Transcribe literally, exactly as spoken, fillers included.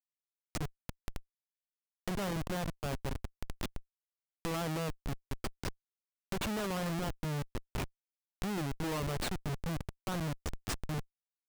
But you know I am not you, you are my super